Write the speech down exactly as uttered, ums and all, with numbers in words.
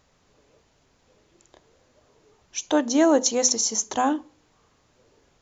что делать если сестра